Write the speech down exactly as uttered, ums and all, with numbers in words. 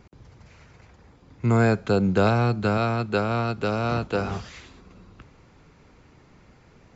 Но это да да да да да